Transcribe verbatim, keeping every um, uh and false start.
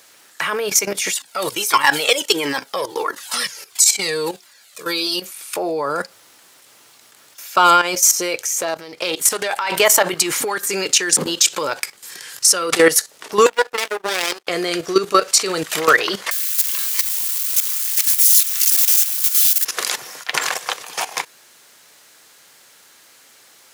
How many signatures? Oh, these don't have any, anything in them. Oh, Lord. One, two, three, four, five, six, seven, eight. So there, I guess I would do four signatures in each book. So there's glue book number one, and then glue book two and three.